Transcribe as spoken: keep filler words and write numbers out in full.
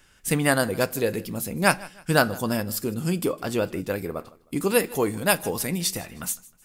セミナーなんでがっつりはできませんが、普段のこの辺のスクールの雰囲気を味わっていただければということで、こういう風な構成にしてあります。